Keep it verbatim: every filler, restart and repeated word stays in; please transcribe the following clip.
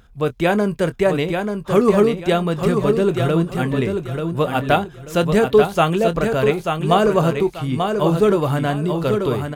व त्यानंतर त्याने हळूहळू त्यामध्ये बदल घडवून आणले व आता सध्या तो चांगल्या प्रकारे मालवाहतूक ही अवजड वाहनांनी करतोय.